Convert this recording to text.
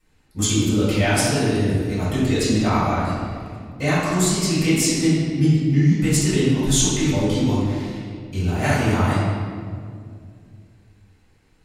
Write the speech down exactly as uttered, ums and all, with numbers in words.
måske en bedre kæreste eller dygtigere til mit arbejde. Er kunstig intelligens simpelthen min nye bedste ven og personlige rådgiver, eller er A I